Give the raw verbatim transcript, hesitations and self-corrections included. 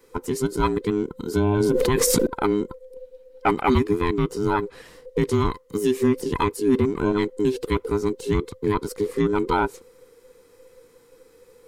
hat sich sozusagen mit dem Subtext an, an alle gewendet, zu sagen, bitte, sie fühlt sich als Jüdin im Moment nicht repräsentiert. Sie hat das Gefühl, man darf.